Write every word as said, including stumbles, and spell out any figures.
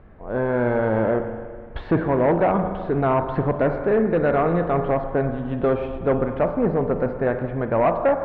psychologa na psychotesty. Generalnie tam trzeba spędzić dość dobry czas. Nie są te testy jakieś mega łatwe.